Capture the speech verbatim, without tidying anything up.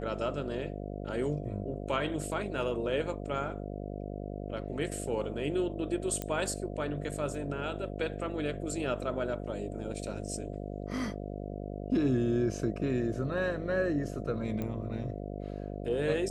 agradada, né? Aí o, o pai não faz nada, leva pra, pra comer fora, né? E no, no dia dos pais, que o pai não quer fazer nada, pede pra mulher cozinhar, trabalhar pra ele, né? Ela estava dizendo. Que isso, que isso. Não é, não é isso também não, né? É